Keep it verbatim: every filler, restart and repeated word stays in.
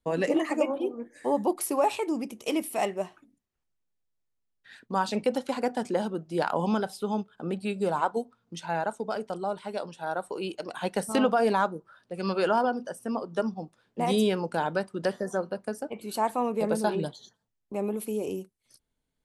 ولا ايه كل الحاجات الحاجات دي؟ برضه. هو بوكس واحد وبتتقلب في قلبها. ما عشان كده في حاجات هتلاقيها بتضيع، او هم نفسهم اما يجي يجوا يلعبوا مش هيعرفوا بقى يطلعوا الحاجه، او مش هيعرفوا ايه، هيكسلوا اه. بقى يلعبوا. لكن ما بيلاقوها بقى متقسمه قدامهم، لا انت دي مكعبات وده كذا وده كذا، انت مش عارفه هما هيبقى بيعملوا ايه. سهله. بيعملوا فيا ايه.